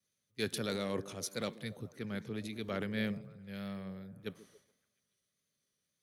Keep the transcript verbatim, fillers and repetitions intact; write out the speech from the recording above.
कि अच्छा लगा और ख़ासकर आपने खुद के मैथोलॉजी के बारे में अ, जब